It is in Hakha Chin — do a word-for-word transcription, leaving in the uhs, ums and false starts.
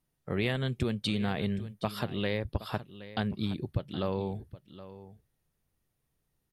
Rian an ṭuan ṭih nain pakhat le pakhat an i upat lo.